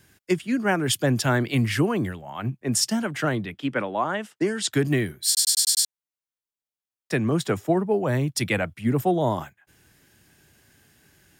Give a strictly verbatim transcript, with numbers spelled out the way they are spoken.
If you'd rather spend time enjoying your lawn instead of trying to keep it alive, there's good news. And most affordable way to get a beautiful lawn.